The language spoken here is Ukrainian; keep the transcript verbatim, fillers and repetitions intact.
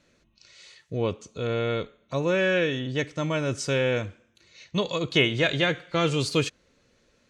От, е, але, як на мене, це... Ну, окей, я, я кажу з точки